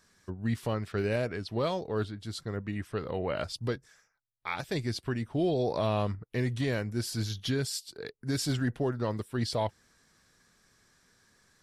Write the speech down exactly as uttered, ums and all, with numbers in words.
a refund for that as well, or is it just going to be for the O S? But I think it's pretty cool. Um, and again, this is just, this is reported on the Free Software